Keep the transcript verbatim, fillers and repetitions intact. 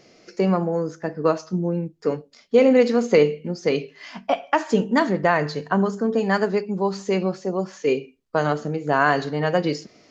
Tem uma música que eu gosto muito. E eu lembrei de você, não sei. É, assim, na verdade, a música não tem nada a ver com você, você, você, com a nossa amizade, nem nada disso.